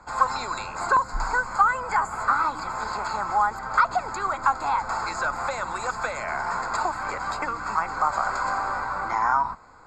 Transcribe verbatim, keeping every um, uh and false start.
For Muni. Stop! He'll find us. I defeated him once. I can do it again. Is a family affair. Tophia killed my mother. Now,